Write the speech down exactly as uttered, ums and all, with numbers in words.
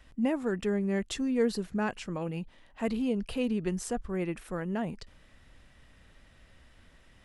Never during their two years of matrimony had he and Katie been separated for a night.